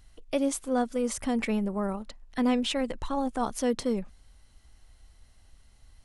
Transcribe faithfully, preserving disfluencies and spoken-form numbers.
It is the loveliest country in the world, and I'm sure that Paula thought so too.